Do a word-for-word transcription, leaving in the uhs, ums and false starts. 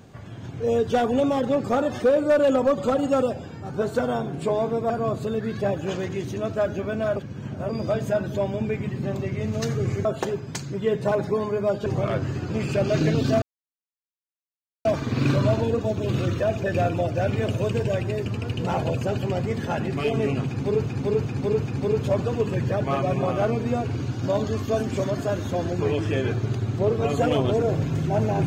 جوونه مردم کار خیر داره، لابد کاری داره. پسرم شما ببر حاصل بی تجربه گیش، اینا تجربه نداره. میخوای سر سامون بگیری زندگی نوعی رو شروع بخشید، میگه تلخ عمر بچه کنه. انشالله که سر شما برو با بزرگتر پدر مادر یه خودت اگه مقاصد اومدید خرید کنید، برو برو برو برو چهار تا بزرگتر پدر مادر رو بیار. ما هم دوست داریم شما سر سامون بگیرید. برو بسر برو. من